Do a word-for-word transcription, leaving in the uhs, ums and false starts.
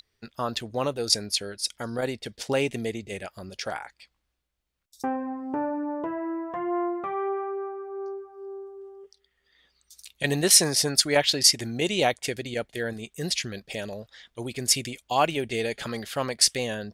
onto one of those inserts, I'm ready to play the MIDI data on the track. And in this instance, we actually see the MIDI activity up there in the instrument panel, but we can see the audio data coming from Xpand